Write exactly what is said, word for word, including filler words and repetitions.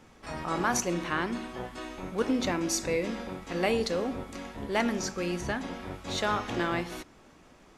our muslin pan, wooden jam spoon, a ladle, lemon squeezer, sharp knife,